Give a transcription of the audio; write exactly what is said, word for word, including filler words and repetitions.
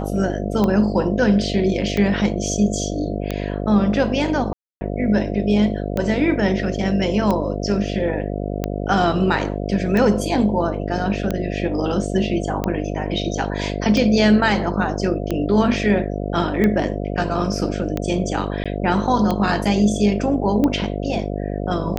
子作为馄饨吃也是很稀奇。嗯，这边的话，日本这边我在日本首先没有就是呃买就是没有见过你刚刚说的就是俄罗斯水饺或者意大利水饺，它这边卖的话就顶多是呃日本刚刚所说的煎饺，然后的话在一些中国物产店嗯、呃、